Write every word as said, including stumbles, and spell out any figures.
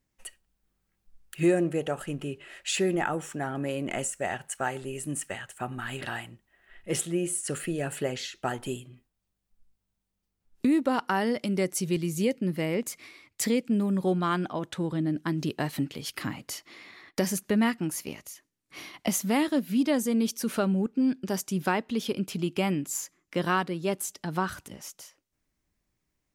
Hören wir doch in die schöne Aufnahme in S W R zwei Lesenswert vom Mai rein. Es liest Sophia Flesch-Baldin. Überall in der zivilisierten Welt treten nun Romanautorinnen an die Öffentlichkeit. Das ist bemerkenswert. Es wäre widersinnig zu vermuten, dass die weibliche Intelligenz gerade jetzt erwacht ist.